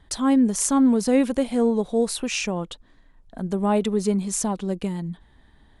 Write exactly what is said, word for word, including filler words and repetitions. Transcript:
time the sun was over the hill the horse was shod, and the rider was in his saddle again.